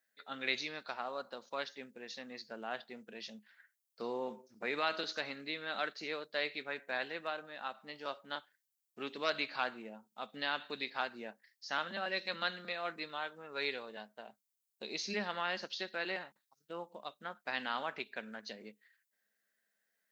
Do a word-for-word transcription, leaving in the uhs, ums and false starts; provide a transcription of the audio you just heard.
अंग्रेजी में कहावत है, first impression is the last impression. तो वही बात, उसका हिंदी में अर्थ ये होता है कि भाई पहले बार में आपने जो अपना रुतबा दिखा दिया, अपने आप को दिखा दिया, सामने वाले के मन में और दिमाग में वही रह जाता है। तो इसलिए हमारे सबसे पहले हम लोगों को अपना पहनावा ठीक करना चाहिए।